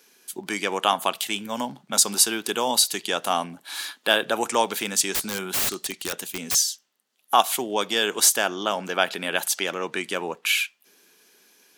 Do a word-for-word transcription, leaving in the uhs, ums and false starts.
och bygga vårt anfall kring honom. Men som det ser ut idag så tycker jag att han, där, där vårt lag befinner sig just nu, så tycker jag att det finns ja, frågor att ställa om det verkligen är rätt spelare att bygga vårt